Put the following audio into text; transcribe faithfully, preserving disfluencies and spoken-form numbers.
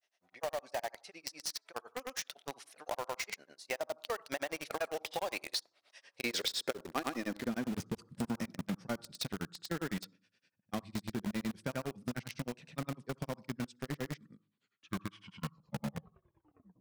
Bureau's activities are crucial to federal operations. You have absorbed many federal employees. He's respected by a guy with both government and private sector experience. Now he's been named fellow of the National Academy of Public Administration.